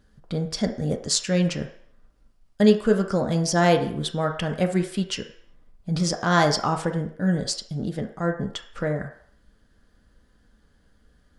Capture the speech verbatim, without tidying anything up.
looked intently at the stranger. Unequivocal anxiety was marked on every feature, and his eyes offered an earnest and even ardent prayer.